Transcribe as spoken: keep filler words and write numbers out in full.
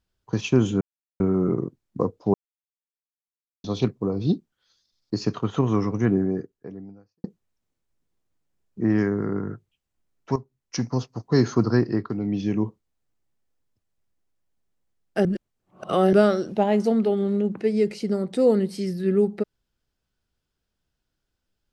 précieuse euh, bah, pour essentielle pour la vie. Et cette ressource aujourd'hui, elle est, elle est menacée. Et euh, toi, tu penses pourquoi il faudrait économiser l'eau? Euh, euh, ben, par exemple, dans nos pays occidentaux, on utilise de l'eau